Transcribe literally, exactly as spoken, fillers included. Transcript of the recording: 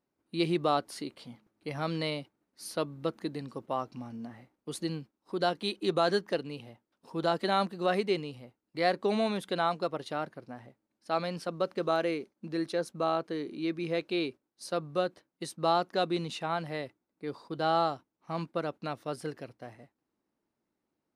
یہی بات سیکھیں کہ ہم نے سبت کے دن کو پاک ماننا ہے، اس دن خدا کی عبادت کرنی ہے، خدا کے نام کی گواہی دینی ہے، غیر قوموں میں اس کے نام کا پرچار کرنا ہے۔ سامعین، سبت کے بارے دلچسپ بات یہ بھی ہے کہ سبت اس بات کا بھی نشان ہے کہ خدا ہم پر اپنا فضل کرتا ہے۔